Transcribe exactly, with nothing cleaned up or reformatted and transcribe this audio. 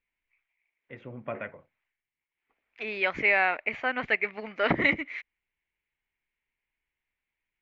Eso es un patacón. Y, o sea, ¿esa no hasta qué punto?